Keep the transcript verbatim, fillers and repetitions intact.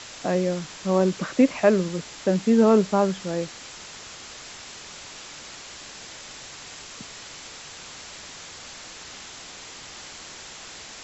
ايوه، هو التخطيط حلو بس التنفيذ هو اللي صعب شويه.